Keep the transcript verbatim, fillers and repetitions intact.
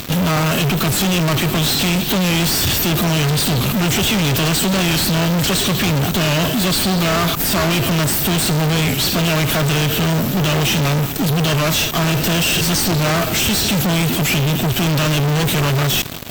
dla edukacyjnej mapie polskiej to nie jest tylko moja zasługa. Wręcz przeciwnie, ta zasługa jest no, mikroskopijna. To zasługa całej ponad stuosobowej wspaniałej kadry, którą udało się nam zbudować, ale też zasługa wszystkich moich poprzedników, którym dane było kierować